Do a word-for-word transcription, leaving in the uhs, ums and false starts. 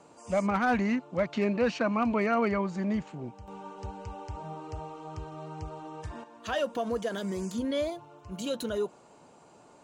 la mahali wakiendesha mambo yao ya uzinifu. Hayo pamoja na mengine ndiyo tunayo